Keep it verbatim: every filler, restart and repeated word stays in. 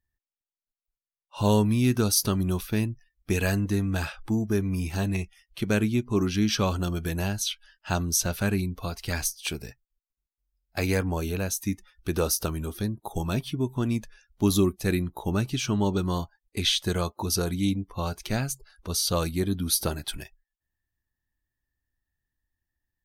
حامی داستامینوفن برند محبوب میهنه که برای پروژه شاهنامه به نثر همسفر این پادکست شده. اگر مایل هستید به داستامینوفن کمکی بکنید، بزرگترین کمک شما به ما اشتراک گذاری این پادکست با سایر دوستانتونه.